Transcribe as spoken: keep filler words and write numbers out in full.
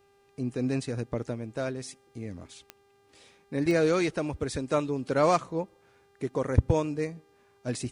intendencias departamentales y demás. En el día de hoy estamos presentando un trabajo que corresponde al sistema